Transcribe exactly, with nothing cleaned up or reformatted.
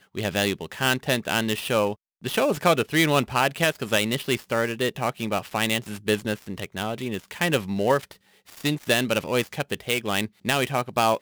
We have valuable content on this show. The show is called the three in one Podcast because I initially started it talking about finances, business, and technology, and it's kind of morphed since then, but I've always kept the tagline. Now we talk about